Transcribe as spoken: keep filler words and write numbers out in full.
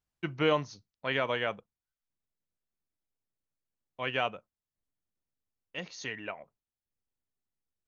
Burns. Regarde, regarde. Regarde. Excellent.